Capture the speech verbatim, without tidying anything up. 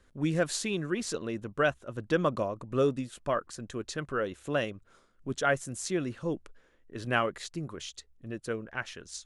We have seen recently the breath of a demagogue blow these sparks into a temporary flame, which I sincerely hope is now extinguished in its own ashes.